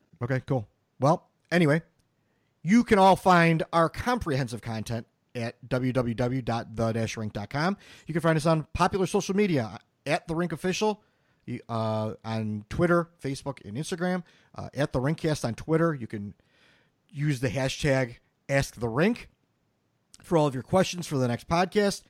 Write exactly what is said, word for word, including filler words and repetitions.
Okay, cool. Well, anyway, you can all find our comprehensive content at w w w dot the dash rink dot com. You can find us on popular social media at The Rink Official, uh, on Twitter, Facebook, and Instagram. Uh, at The Rinkcast on Twitter, you can use the hashtag Ask The Rink for all of your questions for the next podcast.